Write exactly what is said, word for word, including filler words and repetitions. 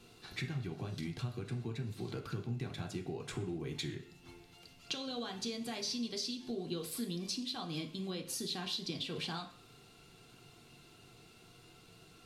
直到有关于他和中国政府的特工调查结果出炉为止。周六晚间，在悉尼的西部有四名青少年因为刺杀事件受伤。